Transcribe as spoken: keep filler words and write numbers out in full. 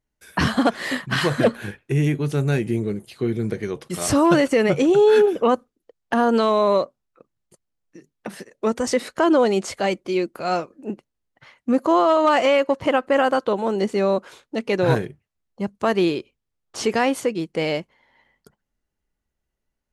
もはや英語じゃない言語に聞こえるんだけどとか。そうですよね。えー、わ、あの、ふ私不可能に近いっていうか、向こうは英語ペラペラだと思うんですよ。だけど、はい。やっぱり違いすぎて、